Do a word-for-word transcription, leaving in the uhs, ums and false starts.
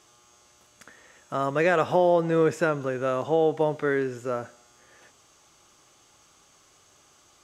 Um, I got a whole new assembly. The whole bumper is uh,